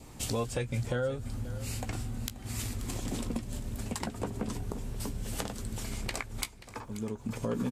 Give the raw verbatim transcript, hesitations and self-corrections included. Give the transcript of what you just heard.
well taken care of. A little compartment.